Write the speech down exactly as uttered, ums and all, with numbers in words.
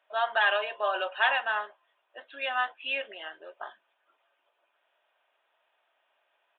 من برای بال و پر من به سوی من تیر میاندازند.